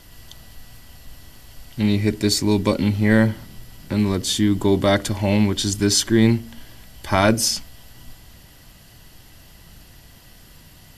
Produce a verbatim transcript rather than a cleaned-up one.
and you hit this little button here and lets you go back to home, which is this screen, pads.